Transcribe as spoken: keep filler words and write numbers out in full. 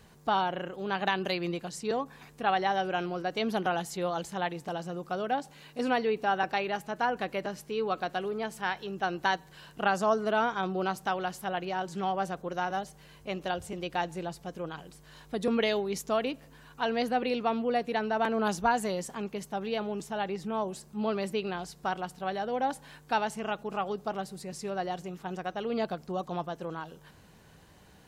per una gran reivindicació treballada durant molt de temps en relació als salaris de les educadores. És una lluita de caire estatal que aquest estiu a Catalunya s'ha intentat resoldre amb unes taules salarials noves acordades entre els sindicats i les patronals. Faig un breu històric. Al mes d'abril vam voler tirar endavant unes bases en què establíem uns salaris nous molt més dignes per les treballadores, que va ser recorregut per l'Associació de Llars d'Infants de Catalunya, que actua com a patronal.